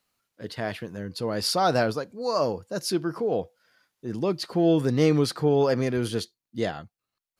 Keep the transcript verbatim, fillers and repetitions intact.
attachment there. And so I saw that, I was like, whoa, that's super cool. It looked cool. The name was cool. I mean, it was just, yeah.